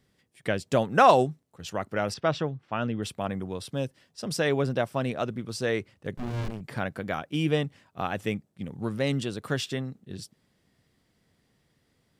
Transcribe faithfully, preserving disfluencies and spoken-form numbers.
If you guys don't know, Chris Rock put out a special, finally responding to Will Smith. Some say it wasn't that funny. Other people say that he kind of got even. Uh, I think, you know, revenge as a Christian is